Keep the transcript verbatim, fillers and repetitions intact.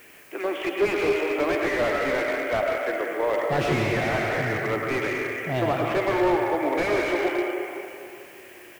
Non si pensa assolutamente che la Cina si sta facendo fuori, la Cina, anche il Brasile. Eh. Insomma, siamo un luogo comune. Noi